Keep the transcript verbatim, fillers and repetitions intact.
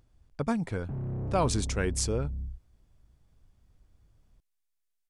A banker. That was his trade, sir.